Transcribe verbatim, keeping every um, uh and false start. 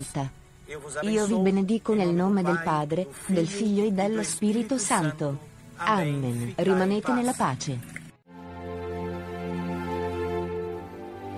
Io vi benedico nel nome del Padre, del Figlio e dello Spirito Santo. Amen. Rimanete nella pace.